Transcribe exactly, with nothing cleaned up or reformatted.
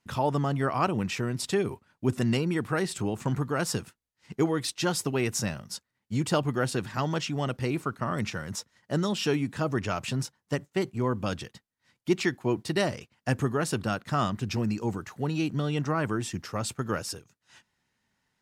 Call them on your auto insurance too with the Name Your Price tool from Progressive. It works just the way it sounds. You tell Progressive how much you want to pay for car insurance, and they'll show you coverage options that fit your budget. Get your quote today at Progressive dot com to join the over twenty-eight million drivers who trust Progressive.